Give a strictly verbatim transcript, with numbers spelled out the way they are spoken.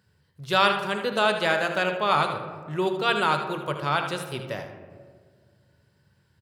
झारखंड दा जैदातर भाग लौह्‌का नागपुर पठार च स्थित ऐ।